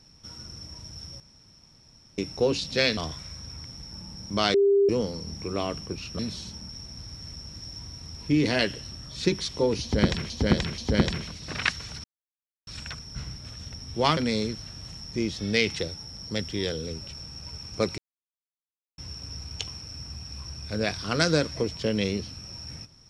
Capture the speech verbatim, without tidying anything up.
A question by Arjuna to Lord Krishna. He had six questions. One is this nature, material nature. And the another question is